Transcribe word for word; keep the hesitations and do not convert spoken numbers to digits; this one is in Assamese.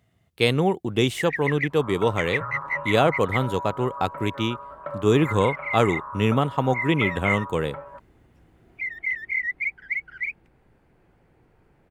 কেনুৰ উদ্দেশ্যপ্ৰণোদিত ব্যৱহাৰে ইয়াৰ প্ৰধান জঁকাটোৰ আকৃতি, দৈৰ্ঘ্য আৰু নিৰ্মাণ সামগ্ৰী নিৰ্ধাৰণ কৰে।